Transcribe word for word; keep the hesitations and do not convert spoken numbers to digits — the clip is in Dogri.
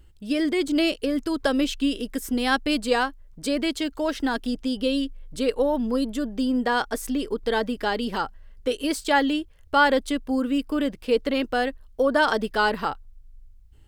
यिल्दिज ने इल्तुतमिश गी इक सनेहा भेजेआ, जेह्‌दे च घोशना कीती गेई जे ओह् मुइज अद दीन दा असली उत्तराधिकारी हा ते इस चाल्ली भारत च पूर्वी घुरिद खेतरें पर ओह्‌दा अधिकार हा।